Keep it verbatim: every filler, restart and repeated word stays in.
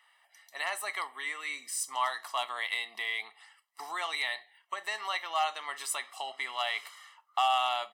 And it has, like, a really smart, clever ending. Brilliant. But then, like, a lot of them are just, like, pulpy, like, uh,